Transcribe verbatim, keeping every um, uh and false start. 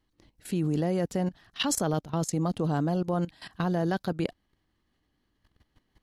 في ولاية حصلت عاصمتها ملبورن على لقب